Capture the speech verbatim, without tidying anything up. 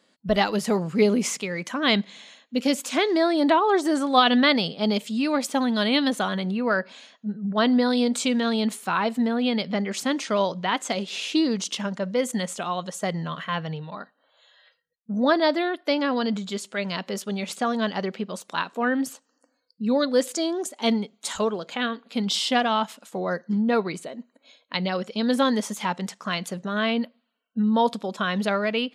But that was a really scary time because ten million dollars is a lot of money. And if you are selling on Amazon and you are one million dollars, two million dollars, five million dollars at Vendor Central, that's a huge chunk of business to all of a sudden not have anymore. One other thing I wanted to just bring up is when you're selling on other people's platforms, your listings and total account can shut off for no reason. I know with Amazon, this has happened to clients of mine multiple times already.